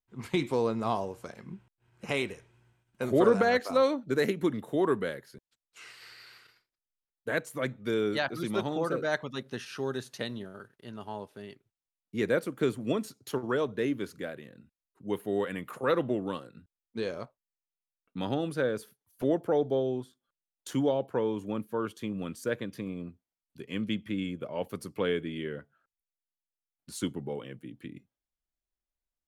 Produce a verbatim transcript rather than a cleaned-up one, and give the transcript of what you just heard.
people in the Hall of Fame. Hate it. Quarterbacks though? Do they hate putting quarterbacks in? That's like the yeah. Who's the quarterback had, with like the shortest tenure in the Hall of Fame? Yeah, that's because once Terrell Davis got in with for an incredible run. Yeah, Mahomes has four Pro Bowls, two All Pros, one first team, one second team, the M V P, the Offensive Player of the Year, the Super Bowl M V P.